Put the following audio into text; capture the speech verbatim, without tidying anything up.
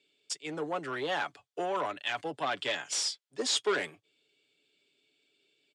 in the Wondery app or on Apple Podcasts. This spring,